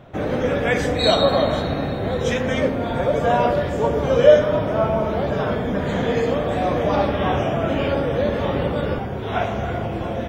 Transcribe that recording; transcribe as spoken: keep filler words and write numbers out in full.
Şimdi